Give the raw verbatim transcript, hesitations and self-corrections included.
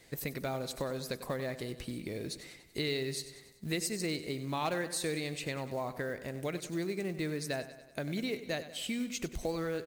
to think about as far as the cardiac A P goes is this is a, a moderate sodium channel blocker, and what it's really going to do is that immediate, that huge depolar,